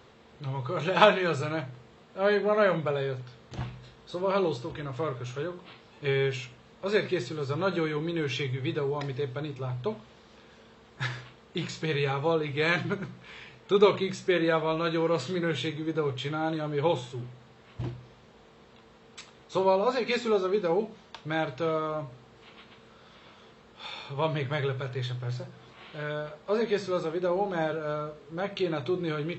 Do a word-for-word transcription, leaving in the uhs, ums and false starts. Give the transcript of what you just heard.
Nem akar leállni a zene. Még már nagyon belejött. Szóval hellóztok, én a Farkas vagyok, és azért készül ez a nagyon jó minőségű videó, amit éppen itt láttok. Xperiával, igen. Tudok Xperiával nagyon rossz minőségű videót csinálni, ami hosszú. Szóval azért készül ez a videó, mert uh, van még meglepetésem persze. Uh, azért készül ez a videó, mert uh, meg kéne tudni, hogy mit